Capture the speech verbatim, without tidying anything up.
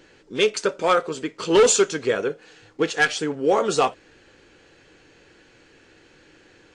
makes the particles be closer together, which actually warms up